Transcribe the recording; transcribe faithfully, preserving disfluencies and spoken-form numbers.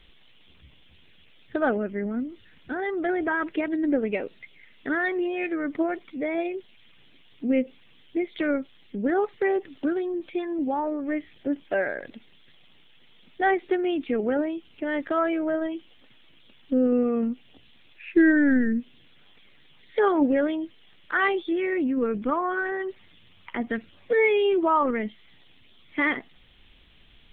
Hello everyone, I'm Billy Bob Kevin the Billy Goat, and I'm here to report today with Mister Wilfred Willington Walrus the third. Nice to meet you, Willie. Can I call you Willie? Uh, sure. So, Willie, I hear you were born as a free walrus. Ha!